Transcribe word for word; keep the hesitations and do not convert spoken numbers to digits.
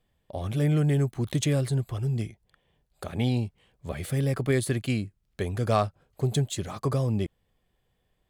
ఆన్లైన్లో నేను పూర్తి చేయాల్సిన పనుంది, కానీ వైఫై లేకపోయేసరికి బెంగగా, కొంచెం చిరాకుగా ఉంది.